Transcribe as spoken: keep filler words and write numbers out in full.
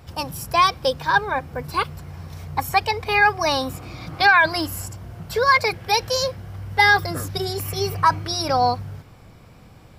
Instead, they cover and protect a second pair of wings. There are at least two hundred fifty thousand species of beetle.